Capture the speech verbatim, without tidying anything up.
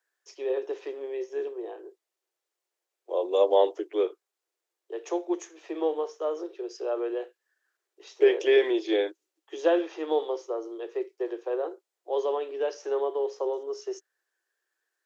gibi evde filmimi izlerim yani. Vallahi mantıklı. Ya çok uç bir film olması lazım ki mesela böyle işte bekleyemeyeceğin. Güzel bir film olması lazım, efektleri falan. O zaman gider sinemada o salonda ses